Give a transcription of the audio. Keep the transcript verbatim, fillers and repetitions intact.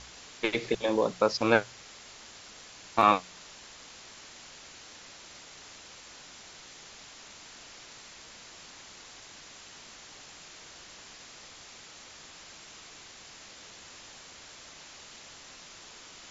फिल्में बहुत पसंद है। हाँ।